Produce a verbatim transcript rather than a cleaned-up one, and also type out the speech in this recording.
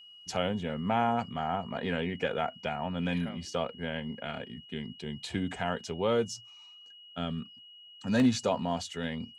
tones, you know, ma, ma, ma, you know, you get that down, and then yeah. you start going, uh, you're doing, doing two character words. Um, and then you start mastering